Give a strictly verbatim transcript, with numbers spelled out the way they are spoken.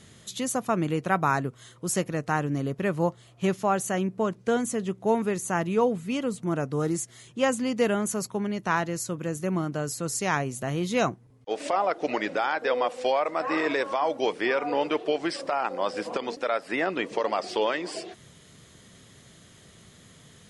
Justiça, Família e Trabalho. O secretário Nelê Prevot reforça a importância de conversar e ouvir os moradores e as lideranças comunitárias sobre as demandas sociais da região. O Fala Comunidade é uma forma de levar o governo onde o povo está. Nós estamos trazendo informações